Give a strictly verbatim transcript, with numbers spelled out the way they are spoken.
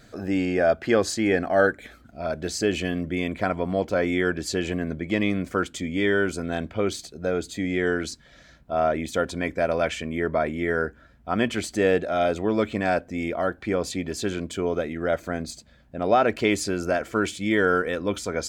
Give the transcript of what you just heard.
The uh, P L C and A R C uh, decision being kind of a multi-year decision in the beginning, the first two years, and then post those two years, uh, you start to make that election year by year. I'm interested, uh, as we're looking at the A R C P L C decision tool that you referenced, in a lot of cases, that first year, it looks like a